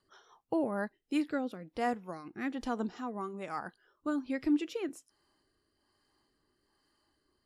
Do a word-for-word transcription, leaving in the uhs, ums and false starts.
Or, these girls are dead wrong. I have to tell them how wrong they are. Well, here comes your chance.